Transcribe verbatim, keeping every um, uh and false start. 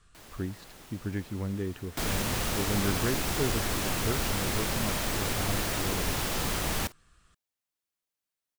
Priest, he predicted one day to a friend, will render great service to the church and will work much for God's glory.